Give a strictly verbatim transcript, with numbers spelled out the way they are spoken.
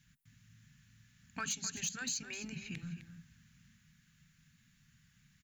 очень смешной семейный фильм